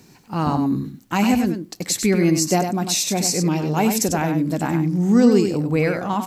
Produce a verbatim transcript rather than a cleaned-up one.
Um, I haven't experienced that much stress in my life that I'm that I'm really aware of.